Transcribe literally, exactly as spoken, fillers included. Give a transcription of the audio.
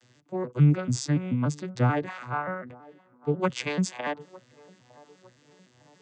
Poor Gungun Singh must have died hard, but what chance had he?